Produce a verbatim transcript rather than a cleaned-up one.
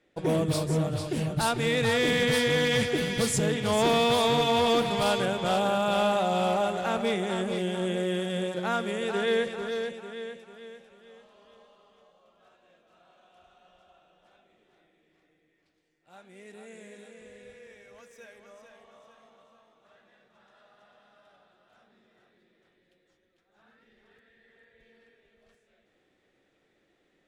امیر حسینون من من امیر امیر امیر